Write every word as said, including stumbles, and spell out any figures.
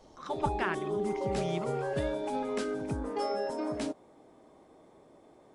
เขาประกาศอยู่ดูทีวีบ้าง